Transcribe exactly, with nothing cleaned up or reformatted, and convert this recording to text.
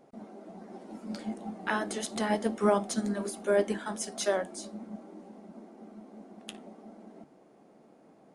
Andrews died at Brompton and was buried in Hampstead Church.